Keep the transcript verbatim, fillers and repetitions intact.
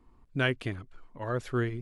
Night Camp, R three,